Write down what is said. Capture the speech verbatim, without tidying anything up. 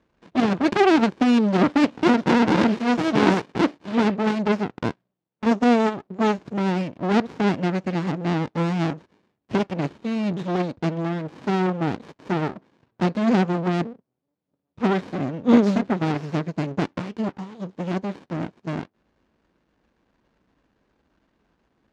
We're kind of the same though. My brain doesn't, although with my website and everything I have now, I have taken a huge leap and learned so much. So I do have a web person that supervises everything, but I do all of the other stuff that